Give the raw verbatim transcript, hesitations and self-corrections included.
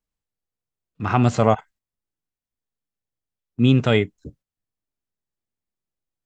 محمد صلاح. مين طيب؟